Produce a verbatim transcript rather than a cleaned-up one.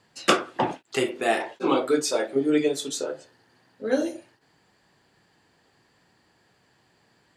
Take that. This is my good side. Can we do it again and switch sides? Really?